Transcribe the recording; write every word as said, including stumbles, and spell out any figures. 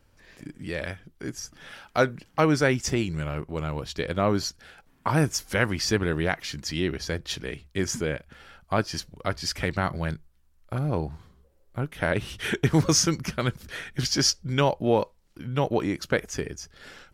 Yeah, it's. I I was eighteen when I when I watched it, and I was I had a very similar reaction to you. Essentially, is that I just I just came out and went, oh, okay. It wasn't kind of. It was just not what not what you expected.